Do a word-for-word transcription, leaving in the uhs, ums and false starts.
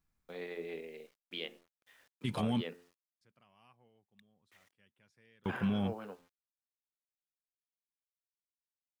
Pues bien. ¿Y cómo bien. ese trabajo? ¿Cómo, o sea, qué hay que hacer? ¿O cómo? Ah, bueno.